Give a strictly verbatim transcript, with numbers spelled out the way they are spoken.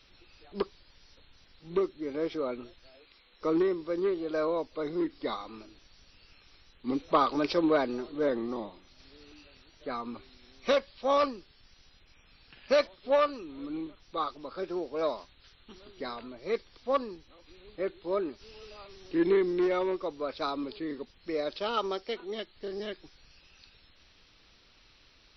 บึกบึกอยู่ในสวนก็นิ่มไปนี่อยู่แล้วว่าไปหื้อจามมันมันปากมันชมแหวนแหว่งหนอจามเฮ็ดฟอนเฮ็ดฟอนมันปากมันเคยถูกแล้วจามเฮ็ดฟอนเฮ็ดฟอนทีนี้เมียมันก็บ่ชามมาซื้อก็เปียชามาแก๊กแงกแงก